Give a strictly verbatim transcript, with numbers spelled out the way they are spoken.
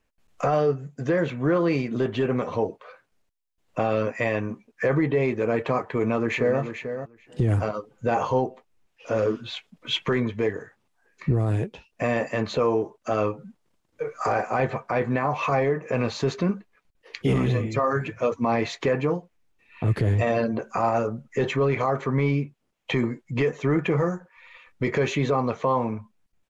Uh, there's really legitimate hope. Uh, and every day that I talk to another sheriff, another sheriff yeah. uh, that hope uh, sp springs bigger. Right. And, and so uh, I, I've, I've now hired an assistant Yay. who's in charge of my schedule. Okay. And uh, it's really hard for me to get through to her because she's on the phone